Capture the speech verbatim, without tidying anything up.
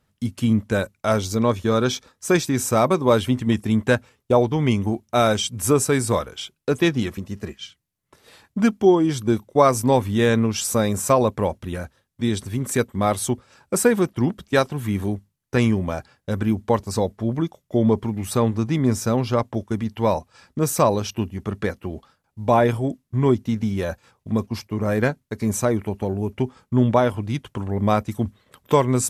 e quinta, às dezanove horas, sexta e sábado, às vinte e uma e trinta e ao domingo, às dezasseis horas, até dia vinte e três. Depois de quase nove anos sem sala própria, desde vinte e sete de março, a Ceiva Troupe Teatro Vivo tem uma. Abriu portas ao público com uma produção de dimensão já pouco habitual, na Sala Estúdio Perpétuo. Bairro Noite e Dia. Uma costureira, a quem sai o totoluto, num bairro dito problemático, torna-se